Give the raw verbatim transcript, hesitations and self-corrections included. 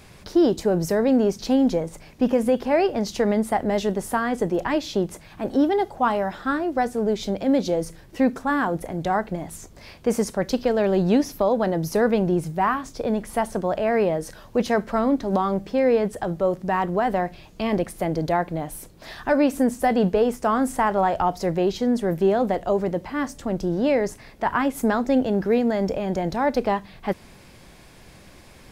Key to observing these changes because they carry instruments that measure the size of the ice sheets and even acquire high-resolution images through clouds and darkness. This is particularly useful when observing these vast, inaccessible areas, which are prone to long periods of both bad weather and extended darkness. A recent study based on satellite observations revealed that over the past twenty years, the ice melting in Greenland and Antarctica has